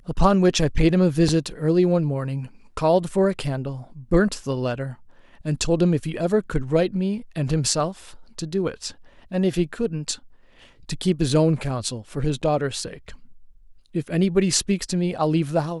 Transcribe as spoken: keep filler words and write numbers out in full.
Upon which I paid him a visit early one morning, called for a candle, burnt the letter, and told him if he ever could write me and himself, to do it, and if he couldn't, to keep his own counsel for his daughter's sake. If anybody speaks to me, I'll leave the house.